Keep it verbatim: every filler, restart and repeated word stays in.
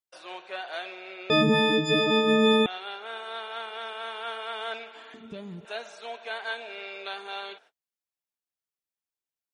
تهتز كأنها